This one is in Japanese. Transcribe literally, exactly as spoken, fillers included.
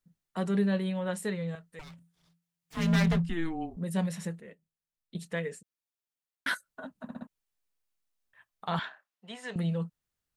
アドレナリンを出せるようになって、体内時計を目覚めさせていきたいです。あ、リズムに乗っ